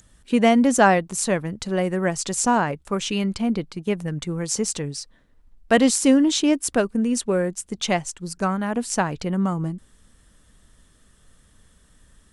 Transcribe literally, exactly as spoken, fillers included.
She then desired the servant to lay the rest aside, for she intended to give them to her sisters. But as soon as she had spoken these words, the chest was gone out of sight in a moment.